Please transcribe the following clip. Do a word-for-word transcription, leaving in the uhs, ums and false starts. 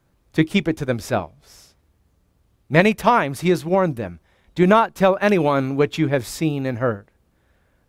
to keep it to themselves. Many times he has warned them, do not tell anyone what you have seen and heard.